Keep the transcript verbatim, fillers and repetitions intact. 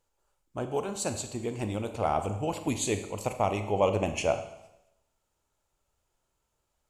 Mae bod yn sensitif i anghenion y claf yn hollbwysig wrth ddarparu gofal dementia.